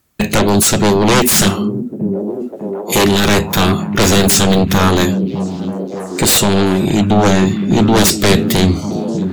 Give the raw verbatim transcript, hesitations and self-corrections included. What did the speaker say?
retta consapevolezza e la retta presenza mentale, che sono i due, i due aspetti